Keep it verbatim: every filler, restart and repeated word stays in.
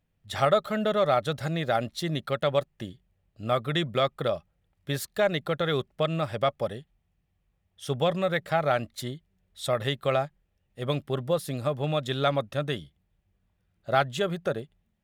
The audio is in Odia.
ଝାଡ଼ଖଣ୍ଡର ରାଜଧାନୀ ରାଞ୍ଚି ନିକଟବର୍ତ୍ତୀ ନଗ୍‌ଡ଼ି ବ୍ଲକ୍‌ର ପିସ୍କା ନିକଟରେ ଉତ୍ପନ୍ନ ହେବା ପରେ, ସୁବର୍ଣ୍ଣରେଖା ରାଞ୍ଚି, ସଢ଼େଇକଳା ଏବଂ ପୂର୍ବ ସିଂହଭୂମ ଜିଲ୍ଲା ମଧ୍ୟ ଦେଇ ରାଜ୍ୟ ଭିତରେ